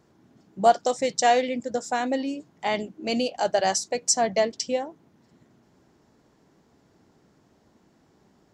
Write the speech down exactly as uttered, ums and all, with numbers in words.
birth of a child into the family, and many other aspects are dealt here.